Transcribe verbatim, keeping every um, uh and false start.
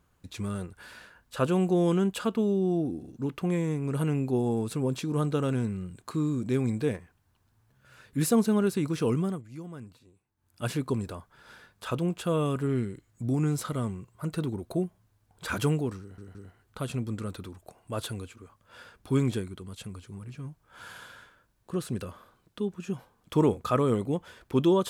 있지만 자전거는 차도로 통행을 하는 것을 원칙으로 한다라는 그 내용인데 일상생활에서 이것이 얼마나 위험한지 아실 겁니다. 자동차를 모는 사람한테도 그렇고 자전거를 타시는 분들한테도 그렇고 마찬가지로요. 보행자에게도 마찬가지고 말이죠. 그렇습니다. 또 보죠. 도로 가로 열고 보도와